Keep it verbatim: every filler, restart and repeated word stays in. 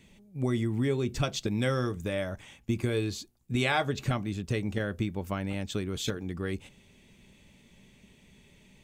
where you really touched a nerve there, because the average companies are taking care of people financially to a certain degree.